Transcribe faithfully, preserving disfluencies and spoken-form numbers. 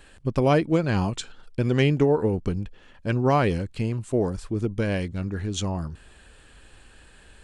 But the light went out, and the main door opened, and Raya came forth with a bag under his arm.